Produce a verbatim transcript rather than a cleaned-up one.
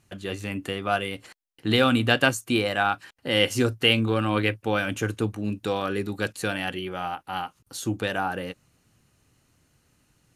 si sente i vari leoni da tastiera, eh, si ottengono che poi a un certo punto l'educazione arriva a superare